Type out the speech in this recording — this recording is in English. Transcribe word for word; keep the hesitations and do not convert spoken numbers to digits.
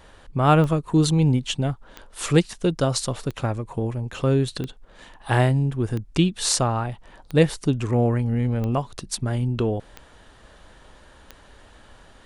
Marfa Kuzminichna flicked the dust off the clavichord and closed it, and, with a deep sigh, left the drawing-room and locked its main door.